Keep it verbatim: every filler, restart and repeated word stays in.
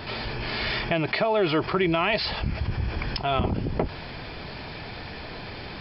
and the colors are pretty nice. Um,